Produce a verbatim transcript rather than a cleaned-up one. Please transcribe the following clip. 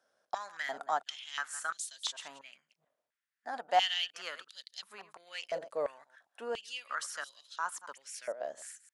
All men ought to have some such training. Not a bad idea to put every boy and girl through a year or so of hospital service.